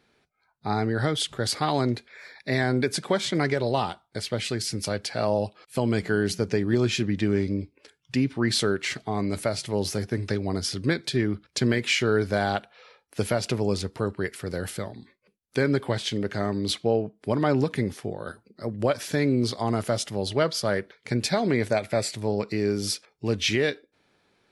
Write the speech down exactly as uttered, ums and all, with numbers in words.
I'm your host, Chris Holland, and it's a question I get a lot, especially since I tell filmmakers that they really should be doing deep research on the festivals they think they want to submit to to make sure that the festival is appropriate for their film. Then the question becomes, well, what am I looking for? What things on a festival's website can tell me if that festival is legit